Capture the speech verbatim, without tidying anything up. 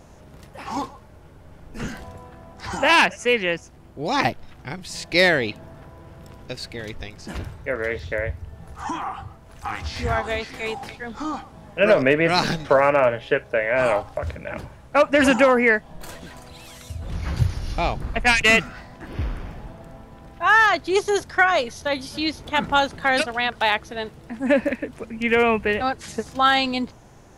Ah, Sages. What? I'm scary. Of scary things. You're very scary. You are very scary. It's true. I don't know. Maybe it's a piranha on a ship thing. I don't fucking know. Oh, there's a door here. Oh. I found it. Ah, Jesus Christ! I just used Cat Paw's car as a ramp by accident. You don't open it. I went flying into